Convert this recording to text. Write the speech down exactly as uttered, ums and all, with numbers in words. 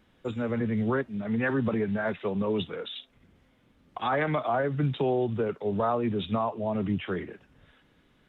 doesn't have anything written. I mean, everybody in Nashville knows this. I am. I have been told that O'Reilly does not want to be traded.